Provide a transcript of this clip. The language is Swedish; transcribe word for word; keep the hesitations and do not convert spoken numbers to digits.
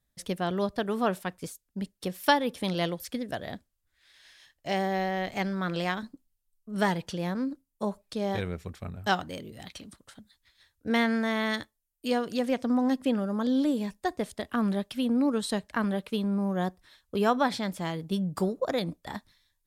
skriva låtar, då var det faktiskt mycket färre kvinnliga låtskrivare eh, än manliga. Verkligen. Och, eh, det är det väl fortfarande? Ja, det är det ju verkligen fortfarande. Men eh, jag, jag vet att många kvinnor, de har letat efter andra kvinnor och sökt andra kvinnor. Att, och jag har bara känt så här, det går inte.